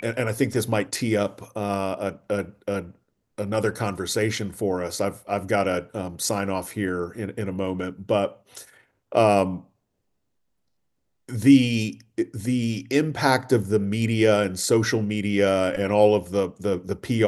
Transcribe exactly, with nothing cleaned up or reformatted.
and, and I think this might tee up uh, a, a, a another conversation for us. I've I've got to um, sign off here in in a moment, but um, the the impact of the media and social media and all of the the the P